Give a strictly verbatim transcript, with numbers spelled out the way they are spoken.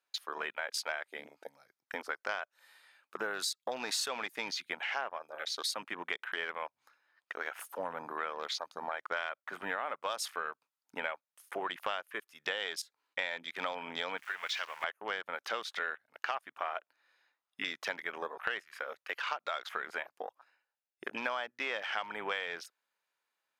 for late night snacking, things like things like that. But there's only so many things you can have on there. So some people get creative and get like a Foreman grill or something like that. Because when you're on a bus for, you know, forty-five, fifty days, and you can only you only pretty much have a microwave and a toaster and a coffee pot, you tend to get a little crazy. So take hot dogs, for example. You have no idea how many ways